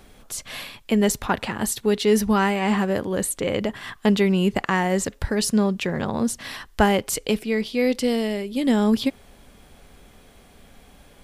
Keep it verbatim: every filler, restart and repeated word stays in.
in this podcast, which is why I have it listed underneath as personal journals. But if you're here to, you know, hear